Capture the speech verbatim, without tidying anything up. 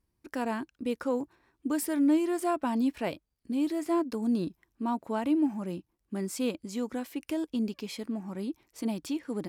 सोरखारा बेखौ बोसोर नैरोजा बानिफ्राय नैरोजा द'नि मावख'आरि महरै मोनसे जिअ'ग्राफिकेल इन्डिकेशन महरै सिनायथि होबोदों।